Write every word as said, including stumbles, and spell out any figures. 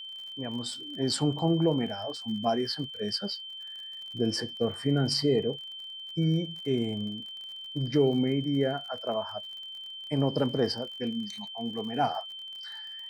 digamos, es un conglomerado, son varias empresas del sector financiero y eh, yo me iría a trabajar en otra empresa del mismo conglomerado.